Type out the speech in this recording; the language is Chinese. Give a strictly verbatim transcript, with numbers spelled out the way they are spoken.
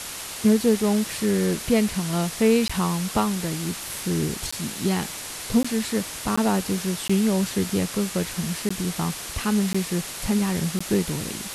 其实最终是变成了非常棒的一次体验，同时是爸爸就是巡游世界各个城市地方，他们这是参加人数最多的一次。